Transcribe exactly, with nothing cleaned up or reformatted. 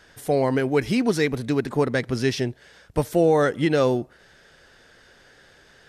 form and what he was able to do at the quarterback position before, you know,